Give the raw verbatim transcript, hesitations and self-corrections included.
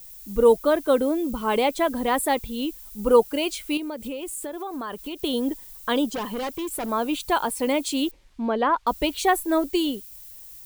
ब्रोकरकडून भाड्याच्या घरासाठी ब्रोकरेज फीमध्ये सर्व मार्केटिंग आणि जाहिराती समाविष्ट असण्याची मला अपेक्षाच नव्हती.